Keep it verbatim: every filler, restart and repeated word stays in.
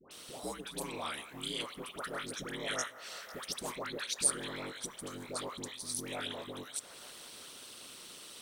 уходит в онлайн. И вот тут прекрасный пример, что формат даже современного искусства называют вместе с изменением поезда.